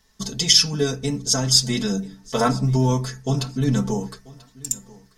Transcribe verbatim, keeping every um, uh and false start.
Die Schule in Salzwedel, Brandenburg und Lüneburg.